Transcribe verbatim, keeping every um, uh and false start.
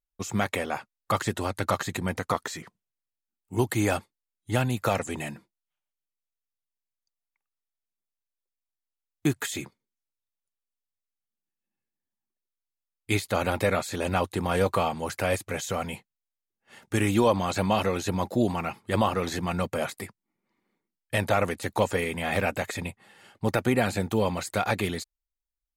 Mäkelä, kaksituhattakaksikymmentäkaksi. Lukija Jani Karvinen. Yksi. Istahdan terassille nauttimaan joka aamuista espressoani. Pyrin juomaan sen mahdollisimman kuumana ja mahdollisimman nopeasti. En tarvitse kofeiinia herätäkseni, mutta pidän sen tuomasta äkillistä